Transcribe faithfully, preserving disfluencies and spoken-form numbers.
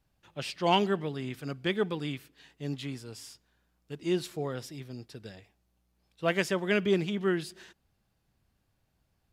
a stronger belief and a bigger belief in Jesus that is for us even today. So like I said, we're going to be in Hebrews